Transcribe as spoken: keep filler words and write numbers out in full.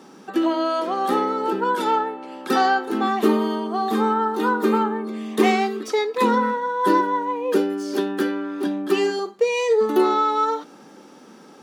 Part of my heart, and tonight you belong.